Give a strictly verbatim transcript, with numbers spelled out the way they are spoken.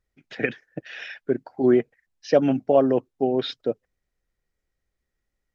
per, per cui siamo un po' all'opposto.